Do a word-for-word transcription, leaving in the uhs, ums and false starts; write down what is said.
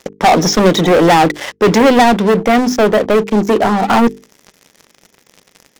part of the sunnah to do it loud, but do it loud with them so that they can see, oh, I